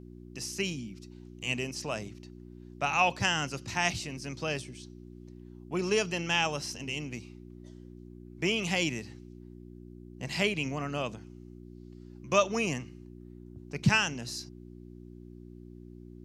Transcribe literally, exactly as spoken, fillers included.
deceived and enslaved by all kinds of passions and pleasures. We lived in malice and envy, being hated and hating one another. But when the kindness